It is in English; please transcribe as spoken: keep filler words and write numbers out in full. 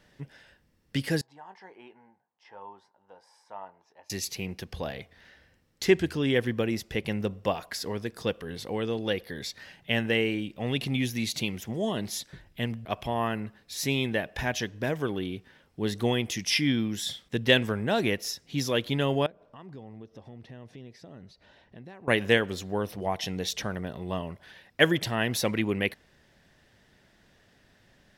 because DeAndre Ayton chose the Suns as his team to play. Typically, everybody's picking the Bucks or the Clippers or the Lakers, and they only can use these teams once. And upon seeing that Patrick Beverley was going to choose the Denver Nuggets, he's like, you know what? I'm going with the hometown Phoenix Suns. And that right there was worth watching this tournament alone. Every time somebody would make